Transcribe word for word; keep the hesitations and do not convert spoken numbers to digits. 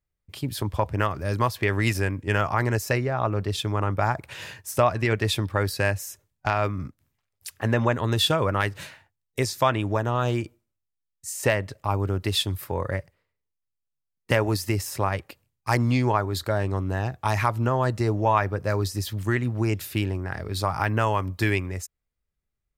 keeps on popping up. There must be a reason, you know. I'm going to say, yeah, I'll audition when I'm back. Started the audition process, um, and then went on the show. And I, it's funny, when I said I would audition for it, there was this like, I knew I was going on there. I have no idea why, but there was this really weird feeling that it was like, I know I'm doing this.